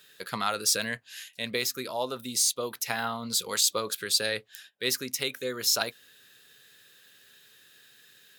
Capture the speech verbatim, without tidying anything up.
come out of the center. And basically all of these spoke towns or spokes per se, basically take their recycling